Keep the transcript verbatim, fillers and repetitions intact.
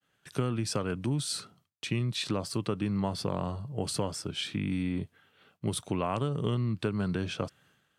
că li s-a redus cinci la sută din masa osoasă și musculară în termen de șase.